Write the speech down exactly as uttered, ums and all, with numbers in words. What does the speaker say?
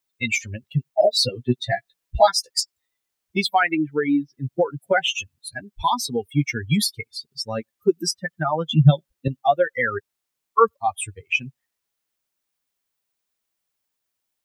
instrument can also detect plastics. These findings raise important questions and possible future use cases, like could this technology help in other areas of Earth observation?